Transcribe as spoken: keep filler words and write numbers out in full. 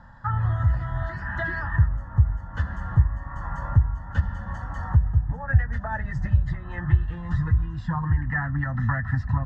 Morning, everybody. It's D J M B, Angela Yee, Charlamagne the God. We are the Breakfast Club.